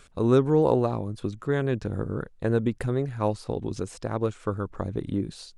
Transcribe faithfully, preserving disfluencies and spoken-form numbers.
A liberal allowance was granted to her, and a becoming household was established for her private use.